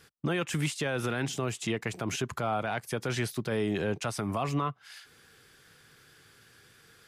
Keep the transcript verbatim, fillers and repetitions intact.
No i oczywiście zręczność i jakaś tam szybka reakcja też jest tutaj czasem ważna.